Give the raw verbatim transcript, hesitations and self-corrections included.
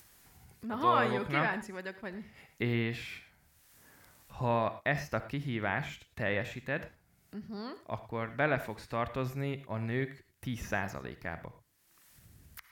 Na halljuk, kíváncsi vagyok, hogy... És ha ezt a kihívást teljesíted, uh-huh. akkor bele fogsz tartozni a nők tíz százalékába.